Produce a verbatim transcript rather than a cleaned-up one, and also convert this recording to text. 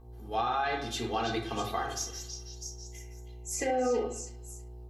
Why did you want to become a pharmacist? So